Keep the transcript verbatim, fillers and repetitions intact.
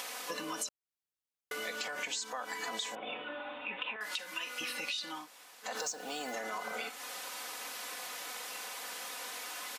But then what's a character spark comes from you. Your character might be fictional. That doesn't mean they're not real.